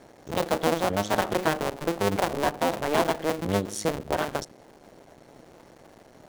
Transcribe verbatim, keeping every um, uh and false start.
dos mil catorze no serà aplicat el currículum regulat pel Reial Decret mil cent quaranta-set.